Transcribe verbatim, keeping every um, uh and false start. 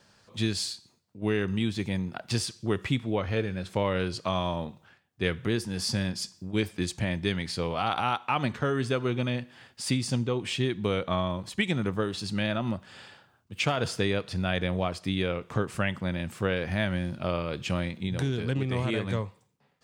just where music and just where people are heading as far as um, their business sense with this pandemic. So I, I, I'm encouraged that we're going to see some dope shit. But um, speaking of the verses, man, I'm going to try to stay up tonight and watch the uh, Kurt Franklin and Fred Hammond uh, joint. You know, Good. The, Let me know how healing. that go.